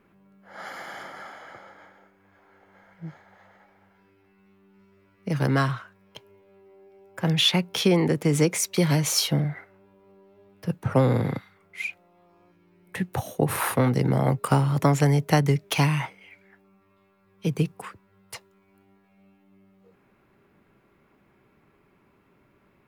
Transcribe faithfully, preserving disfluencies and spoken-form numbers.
Et remarque comme chacune de tes expirations te plonge plus profondément encore dans un état de calme et d'écoute.